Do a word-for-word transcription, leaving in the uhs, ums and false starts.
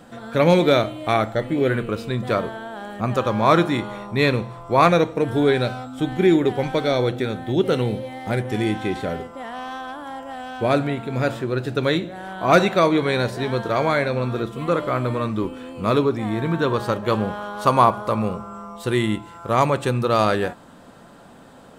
క్రమముగా ఆ కపివరుని ప్రశ్నించారు. అంతటా మారుతి, నేను వానర ప్రభువైన సుగ్రీవుడు పంపగా వచ్చిన దూతను అని తెలియచేశాడు. వాల్మీకి మహర్షి విరచితమై ఆదికావ్యమైన శ్రీమద్ రామాయణమునందరి సుందరకాండమునందు నలువది ఎనిమిదవ సర్గము సమాప్తము. శ్రీ రామచంద్రాయ